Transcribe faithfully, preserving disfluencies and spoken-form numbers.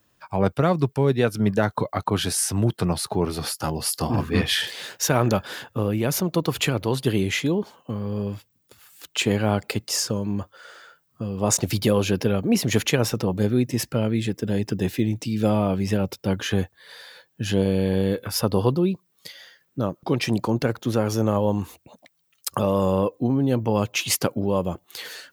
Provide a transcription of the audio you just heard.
Ale pravdu povediac mi dáko akože smutno skôr zostalo z toho, mm-hmm. vieš. Sranda. Ja som toto včera dosť riešil. Včera, keď som vlastne videl, že teda, myslím, že včera sa to objavili tie správy, že teda je to definitíva a vyzerá to tak, že, že sa dohodli na ukončení kontraktu s Arsenálom. Uh, u mňa bola čistá úlava.